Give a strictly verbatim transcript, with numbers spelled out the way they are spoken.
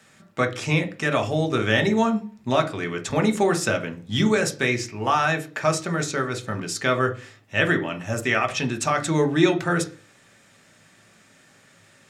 but can't get a hold of anyone? Luckily, with twenty-four seven U S-based live customer service from Discover, everyone has the option to talk to a real person.